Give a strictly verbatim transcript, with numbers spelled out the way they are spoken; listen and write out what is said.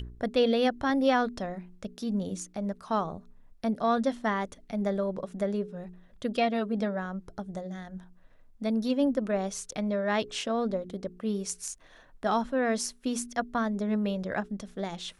But they lay upon the altar the kidneys and the caul, and all the fat and the lobe of the liver, together with the rump of the lamb. Then giving the breast and the right shoulder to the priests, the offerers feast upon the remainder of the flesh